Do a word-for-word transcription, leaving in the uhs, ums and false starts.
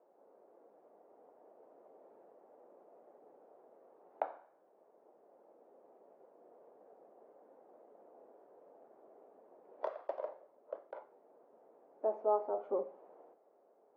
Das war's auch schon.